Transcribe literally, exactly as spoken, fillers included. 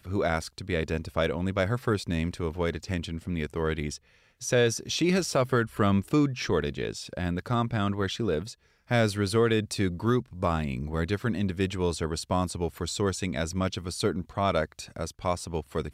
who asked to be identified only by her first name to avoid attention from the authorities, says she has suffered from food shortages, and the compound where she lives has resorted to group buying, where different individuals are responsible for sourcing as much of a certain product as possible for the